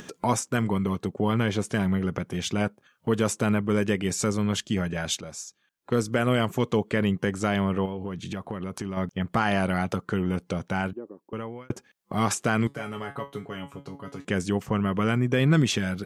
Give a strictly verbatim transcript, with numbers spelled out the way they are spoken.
Azt nem gondoltuk volna, és az tényleg meglepetés lett, hogy aztán ebből egy egész szezonos kihagyás lesz. Közben olyan fotók keringtek Zionról, hogy gyakorlatilag ilyen pályára álltak körülötte a tárgyak, akkora volt. Aztán utána már kaptunk olyan fotókat, hogy kezd jó formában lenni, de én nem is erre,